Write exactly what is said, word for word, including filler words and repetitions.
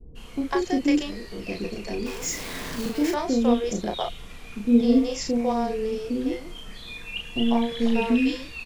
After taking a database, we found stories about inequality, on poverty,